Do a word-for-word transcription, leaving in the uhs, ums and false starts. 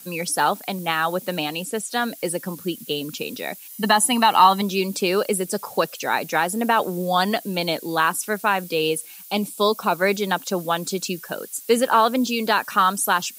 yourself. And now with the Mani system is a complete game changer. The best thing about Olive and June too is it's a quick dry. Dries in about one minute, lasts for five days, and full coverage in up to one to two coats. Visit olive and june dot com slash